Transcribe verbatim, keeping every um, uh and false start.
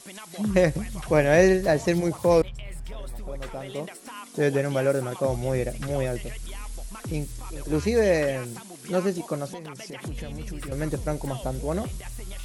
Bueno, él al ser muy joven, no tanto, debe tener un valor de mercado muy, muy alto. Inclusive, no sé si conocés, se escucha mucho últimamente Franco Mastantuono.